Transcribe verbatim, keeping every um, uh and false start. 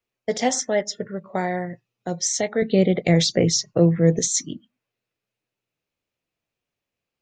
The test flights would require of segregated airspace over the sea.